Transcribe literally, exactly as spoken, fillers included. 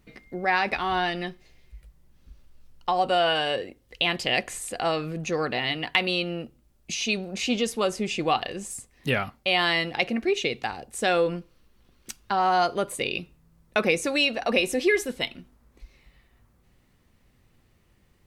rag on all the antics of Jordan. I mean, she she just was who she was. Yeah. And I can appreciate that. So uh, let's see. Okay, so we've okay, so here's the thing.